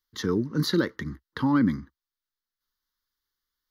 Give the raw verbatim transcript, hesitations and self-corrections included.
tool and selecting Timing.